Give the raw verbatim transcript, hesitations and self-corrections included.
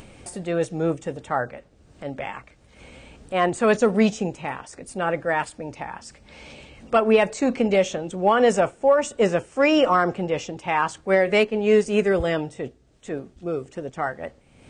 to do is move to the target and back. And so it's a reaching task. It's not a grasping task. But we have two conditions. One is a force is a free arm condition task where they can use either limb to, to move to the target.